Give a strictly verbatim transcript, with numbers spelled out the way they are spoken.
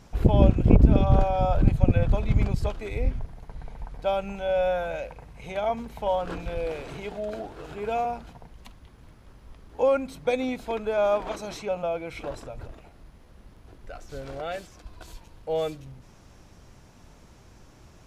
von Rita, nee, von äh, dolly Bindestrich doc punkt de, dann äh, Herm von äh, Hero Räder und Benny von der Wasserskianlage Schloss Dankern. Das wäre Nummer eins. Und